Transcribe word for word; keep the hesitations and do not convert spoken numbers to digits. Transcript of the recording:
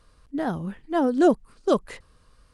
No, no, look, look.